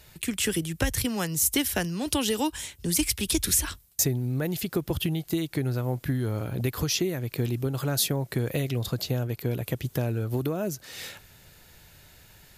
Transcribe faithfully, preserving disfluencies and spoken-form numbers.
Culture et du patrimoine Stéphane Montangero nous expliquait tout ça. C'est une magnifique opportunité que nous avons pu euh, décrocher avec euh, les bonnes relations que Aigle entretient avec euh, la capitale vaudoise.